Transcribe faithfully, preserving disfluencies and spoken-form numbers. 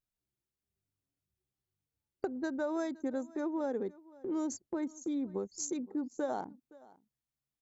Тогда давайте разговаривать. Ну, спасибо, всегда.